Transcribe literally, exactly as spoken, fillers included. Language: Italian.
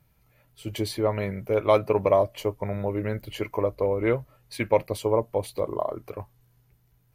Successivamente, l'altro braccio, con un movimento circolatorio, si porta sovrapposto all'altro.